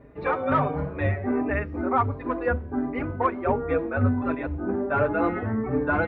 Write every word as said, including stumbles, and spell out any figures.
Tjaflas med näsra på sin porträtt. Min pojke och en vän att kunna let. Där är den där